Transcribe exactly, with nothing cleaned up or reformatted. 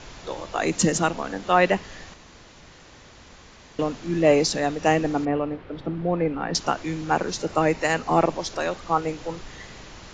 tuota, itseisarvoinen taide. Meillä on yleisö ja mitä enemmän meillä on niin tämmöistä moninaista ymmärrystä taiteen arvosta, jotka on niin kuin